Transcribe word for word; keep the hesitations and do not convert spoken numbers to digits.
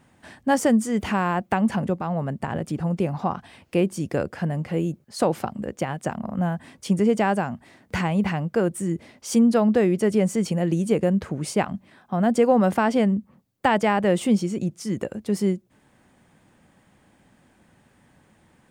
那甚至他当场就帮我们打了几通电话给几个可能可以受访的家长哦，那请这些家长谈一谈各自心中对于这件事情的理解跟图像。好，那结果我们发现大家的讯息是一致的，就是